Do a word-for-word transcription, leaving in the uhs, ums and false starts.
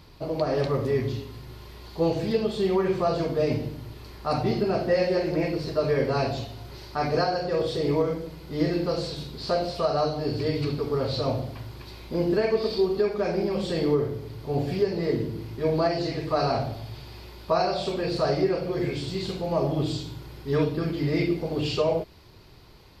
Como a erva verde. Confia no Senhor e faz o bem. Habita na terra e alimenta-se da verdade. Agrada-te ao Senhor e Ele satisfará o desejo do teu coração. Entrega o teu caminho ao Senhor. Confia nele e o mais Ele fará. Para sobressair a tua justiça como a luz e o teu direito como o sol